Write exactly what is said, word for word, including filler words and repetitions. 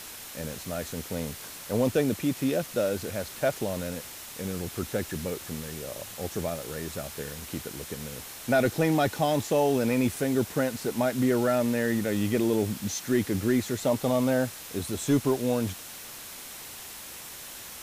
and it's nice and clean. And one thing the P T F does, it has Teflon in it, and it'll protect your boat from the uh, ultraviolet rays out there and keep it looking new. Now, to clean my console and any fingerprints that might be around there, you know, you get a little streak of grease or something on there, is the Super Orange